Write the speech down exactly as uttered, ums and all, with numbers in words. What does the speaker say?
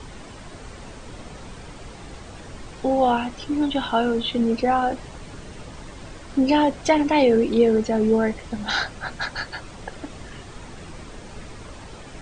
哇，听上去好有趣！你知道，你知道加拿大有也有个叫 York 的吗？